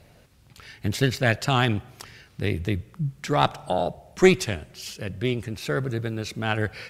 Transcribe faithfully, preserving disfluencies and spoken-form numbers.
And since that time, they, they dropped all pretense at being conservative in this matter.